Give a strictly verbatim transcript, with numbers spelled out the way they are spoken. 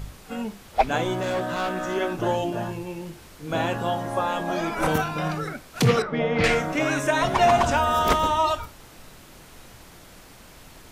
ในแนวทางเที่ยงตรงแม้ท้องฟ้ามืดมนโปรดมีที่แสงเดชา